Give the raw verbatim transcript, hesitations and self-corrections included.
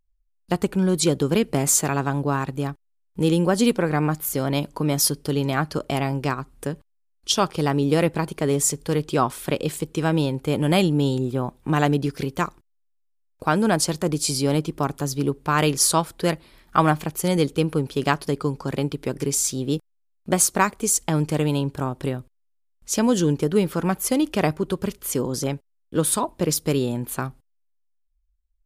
La tecnologia dovrebbe essere all'avanguardia. Nei linguaggi di programmazione, come ha sottolineato Eran Gat, ciò che la migliore pratica del settore ti offre effettivamente non è il meglio, ma la mediocrità. Quando una certa decisione ti porta a sviluppare il software a una frazione del tempo impiegato dai concorrenti più aggressivi, best practice è un termine improprio. Siamo giunti a due informazioni che reputo preziose. Lo so per esperienza.